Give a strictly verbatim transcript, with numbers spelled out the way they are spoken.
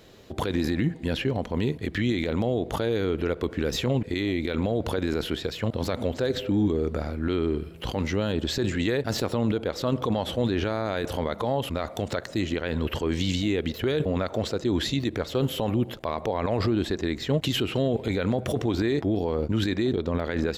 Auprès des élus, bien sûr, en premier, et puis également auprès de la population et également auprès des associations, dans un contexte où euh, bah, le trente juin et le sept juillet, un certain nombre de personnes commenceront déjà à être en vacances. On a contacté, je dirais, notre vivier habituel. On a constaté aussi des personnes, sans doute par rapport à l'enjeu de cette élection, qui se sont également proposées pour euh, nous aider dans la réalisation